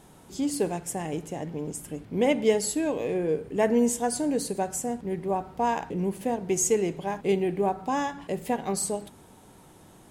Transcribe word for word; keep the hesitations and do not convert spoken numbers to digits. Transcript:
qui ce vaccin a été administré. Mais bien sûr, euh, l'administration de ce vaccin ne doit pas nous faire baisser les bras et ne doit pas faire en sorte